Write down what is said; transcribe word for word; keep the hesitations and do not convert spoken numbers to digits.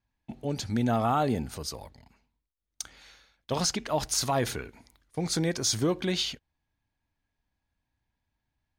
und Mineralien versorgen. Doch es gibt auch Zweifel. Funktioniert es wirklich?